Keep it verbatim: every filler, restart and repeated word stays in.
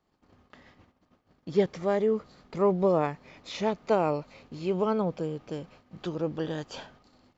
Я творю, труба, шатал, ебанутая ты, дура, блядь.